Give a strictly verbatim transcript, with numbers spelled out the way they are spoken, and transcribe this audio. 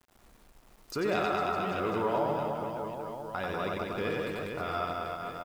So yeah, I mean, overall, I like the pick. Uh,